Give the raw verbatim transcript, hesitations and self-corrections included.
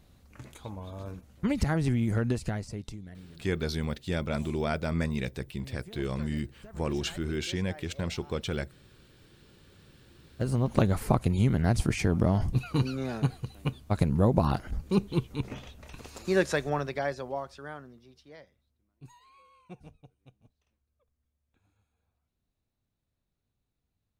Come on. How many times have you heard this guy say too many? Kérdező, majd kiábránduló Ádám mennyire tekinthető a mű valós főhősének, és nem sokkal cselek. Doesn't look like a fucking human, that's for sure, bro. Yeah. Fucking robot. He looks like one of the guys that walks around in the G T A.